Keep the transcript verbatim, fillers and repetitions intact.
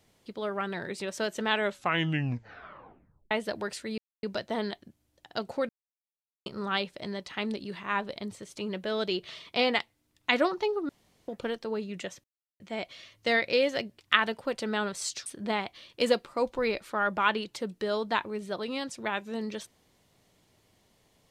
people are runners, you know, so it's a matter of finding guys that works for you, but then according to life and the time that you have and sustainability. And I don't think we'll put it the way you just that there is an adequate amount of stress that is appropriate for our body to build that resilience rather than just